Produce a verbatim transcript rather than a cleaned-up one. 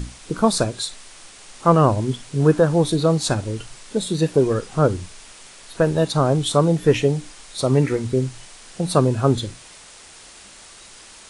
The Cossacks, unarmed and with their horses unsaddled, just as if they were at home, spent their time some in fishing, some in drinking, and some in hunting.